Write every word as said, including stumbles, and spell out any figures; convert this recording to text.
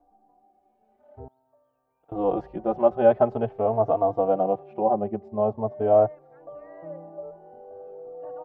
Also es gibt, das Material kannst du nicht für irgendwas anderes verwenden, aber für Strohhalme gibt es neues Material.